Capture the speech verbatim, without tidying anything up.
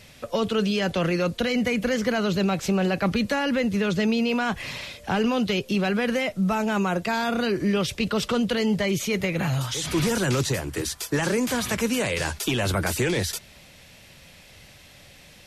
Otro día tórrido, treinta y tres grados de máxima en la capital, veintidós de mínima. Almonte y Valverde van a marcar los picos con treinta y siete grados. Estudiar la noche antes. ¿La renta hasta qué día era? ¿Y las vacaciones?